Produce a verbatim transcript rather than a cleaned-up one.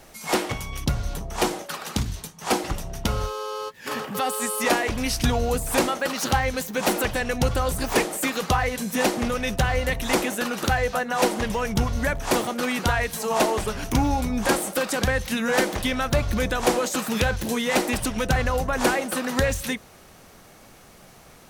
Was ist hier eigentlich los? Immer wenn ich reime, ist bitte sagt deine Mutter aus Reflex ihre beiden Titten. Und in deiner Clique sind nur drei Banausen, den wollen guten Rap, doch haben nur die drei zu Hause. Boom, das ist deutscher Battle Rap. Geh mal weg mit deinem Oberstufen-Rap-Projekt. Ich zog mit deiner Oberleins in den Wrestling.